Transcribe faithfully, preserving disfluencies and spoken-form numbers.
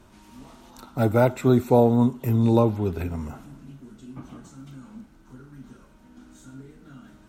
I've actually fallen in love with him.